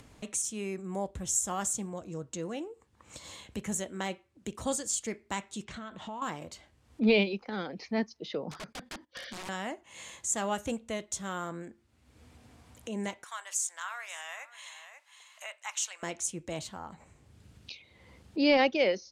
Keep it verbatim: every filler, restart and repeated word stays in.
makes you more precise in what you're doing because it make because it's stripped back, you can't hide. Yeah, you can't. That's for sure. You know? So I think that um, in that kind of scenario, it actually makes you better. Yeah, I guess.